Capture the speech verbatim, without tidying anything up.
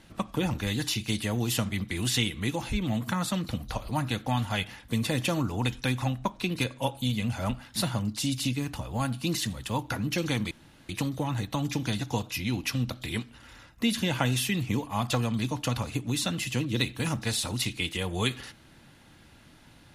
舉行嘅一次記者會上邊表示，美國希望加深同台灣嘅關係，並且係將努力對抗北京嘅惡意影響。實行自治嘅台灣已經成為咗緊張嘅美美中關係當中嘅一個主要衝突點。呢次係孫曉雅就任美國在台協會新處長以嚟舉行嘅首次記者會。